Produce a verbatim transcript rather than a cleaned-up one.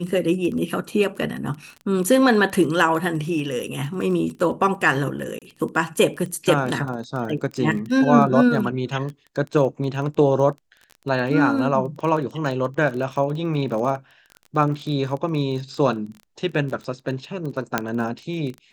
เคยได้ยินที่เขาเทียบกันนะเนาะอืมซึ่งมันมาถึงเราทันทีเลยไงไม่มีตัวป้องกันเราเลยถูกปะเจ็บก็เจ็ใช่บหนักใช่ใช่อะไรอก็ย่างเงี้ยจริงอืเพราะมว่ารอืถมเนี่ยมันมีทั้งกระจกมีทั้งตัวรถหลายอืๆอย่างแล้วเราเพมราะเราอยู่ข้างในรถด้วยแล้วเขายิ่งมีแบบว่าบางทีเขาก็มีส่วนที่เป็นแบบ suspension ต่างๆนานาที่